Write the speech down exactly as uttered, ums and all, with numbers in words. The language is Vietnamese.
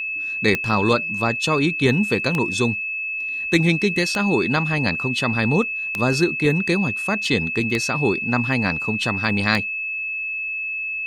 để thảo luận và cho ý kiến về các nội dung tình hình kinh tế xã hội năm hai nghìn không trăm hai mươi mốt và dự kiến kế hoạch phát triển kinh tế xã hội năm hai nghìn không trăm hai mươi hai.